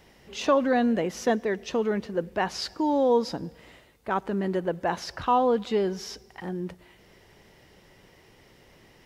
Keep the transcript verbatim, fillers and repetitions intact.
children. They sent their children to the best schools and got them into the best colleges. And